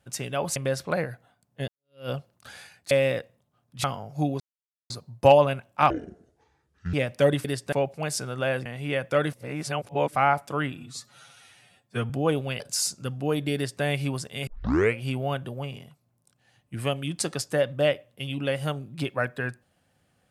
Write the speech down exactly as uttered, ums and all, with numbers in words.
That was the best player. And, uh, Chad John, who was balling out. He had thirty-four points in the last game. He had thirty, he's on four, five threes. The boy went. The boy did his thing. He was in. He wanted to win. You feel me? You took a step back and you let him get right there.